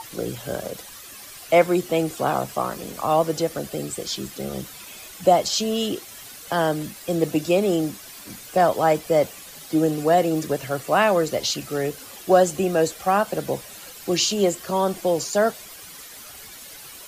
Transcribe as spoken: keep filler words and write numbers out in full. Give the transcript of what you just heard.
livelihood. Everything flower farming, all the different things that she's doing. That she, um, in the beginning, felt like that doing weddings with her flowers that she grew was the most profitable. Well, she has gone full circle.